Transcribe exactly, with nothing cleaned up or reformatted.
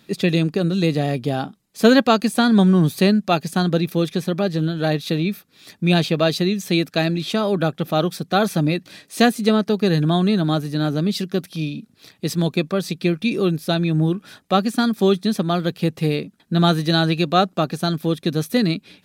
Stadium के अंदर ले जाया गया। सदर पाकिस्तान ममनून हुसैन, पाकिस्तान बरी फौज के सरबराह जनरल राहिद शरीफ, मियाँ शहबाज शरीफ, सैयद कायम अली शाह और डॉक्टर फारूक सत्तार समेत सियासी जमातों के रहनुमाओं ने नमाज जनाजा में शिरकत की। इस मौके पर सिक्योरिटी और इंतजामी उमूर पाकिस्तान फौज ने संभाल रखे थे। नमाज जनाजे के बाद पाकिस्तान फौज के दस्ते ने